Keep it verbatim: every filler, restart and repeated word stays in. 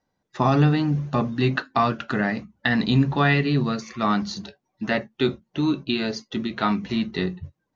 Following public outcry, an inquiry was launched that took two years to be completed.